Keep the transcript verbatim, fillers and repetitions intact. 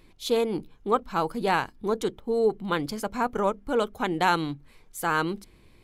เช่นงดเผาขยะงดจุดธูปหมั่นเช็คสภาพรถเพื่อลดควันดำ สาม